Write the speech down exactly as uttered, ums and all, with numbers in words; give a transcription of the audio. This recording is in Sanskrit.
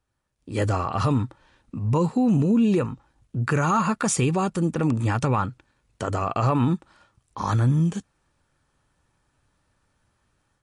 यदा अहं बहुमूल्यं ग्राहकसेवातन्त्रं ज्ञातवान् तदा अहम् आनन्द